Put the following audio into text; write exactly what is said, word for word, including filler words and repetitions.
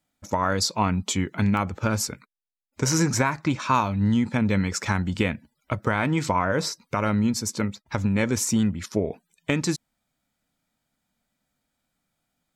virus onto another person. This is exactly how new pandemics can begin. A brand new virus that our immune systems have never seen before enters